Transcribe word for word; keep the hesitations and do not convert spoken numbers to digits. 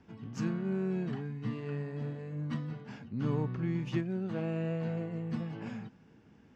deviennent nos plus vieux rêves.